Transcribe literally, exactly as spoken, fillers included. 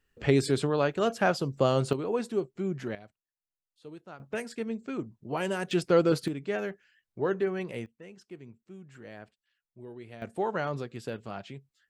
Pacers, so we're like, let's have some fun. So we always do a food draft. So we thought, Thanksgiving food, why not just throw those two together? We're doing a Thanksgiving food draft where we had four rounds, like you said, Facci.